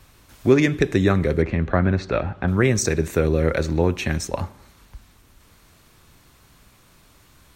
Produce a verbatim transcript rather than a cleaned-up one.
William Pitt the Younger became Prime Minister and reinstated Thurlow as Lord Chancellor.